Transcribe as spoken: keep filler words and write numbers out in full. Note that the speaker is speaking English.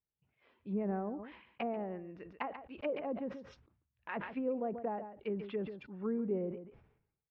you know? And I, I just, I feel like that is just rooted